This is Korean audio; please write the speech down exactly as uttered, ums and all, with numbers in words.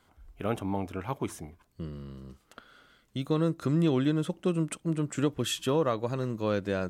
이런 전망들을 하고 있습니다. 음, 이거는 금리 올리는 속도 좀 조금 좀 줄여보시죠 라고 하는 거에 대한